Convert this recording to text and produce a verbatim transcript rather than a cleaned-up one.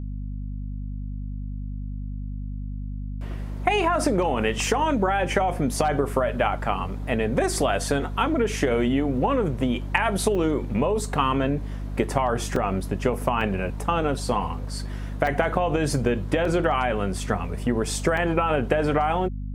Hey, how's it going? It's Sean Bradshaw from Cyberfret dot com, and in this lesson I'm going to show you one of the absolute most common guitar strums that you'll find in a ton of songs. In fact, I call this the desert island strum. If you were stranded on a desert island,